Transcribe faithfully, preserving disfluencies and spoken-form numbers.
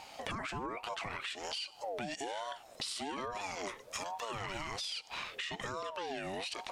Visual interactions, B E, C R N, and variants should only be used at the